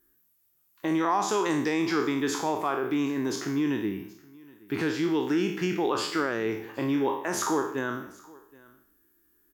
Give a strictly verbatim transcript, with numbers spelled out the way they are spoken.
And you're also in danger of being disqualified of being in this community because you will lead people astray and you will escort them